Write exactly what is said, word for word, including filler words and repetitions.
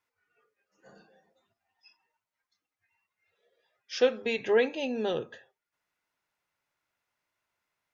Should be drinking milk.